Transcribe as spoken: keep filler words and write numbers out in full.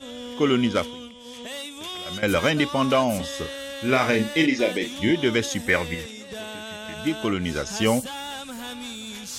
colonies africaines. Mais leur indépendance, la reine Élisabeth deux devait superviser la décolonisation